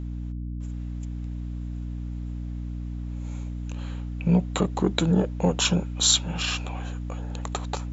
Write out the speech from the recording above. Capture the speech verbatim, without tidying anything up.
ну какой то не очень смешной анекдот.